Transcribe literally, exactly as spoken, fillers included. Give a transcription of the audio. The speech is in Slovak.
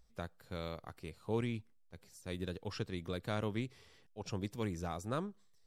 tak ak je chorý, tak sa ide dať ošetriť k lekárovi, o čom vytvorí záznam